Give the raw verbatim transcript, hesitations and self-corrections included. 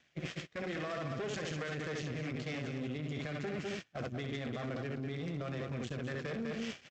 Can be a lot of Bush Action radio station here in Kansas, in the country, at the B B M Bama meeting, ninety-eight point seven F M.